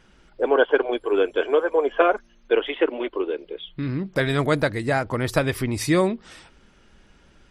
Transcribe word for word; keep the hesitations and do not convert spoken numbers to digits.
hemos de ser muy prudentes. No demonizar, pero sí ser muy prudentes. Uh-huh. Teniendo en cuenta que ya con esta definición